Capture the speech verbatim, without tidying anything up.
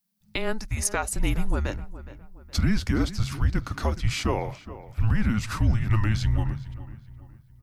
and these fascinating women. Today's guest is Rita Kakati Shaw, and Rita is truly an amazing woman.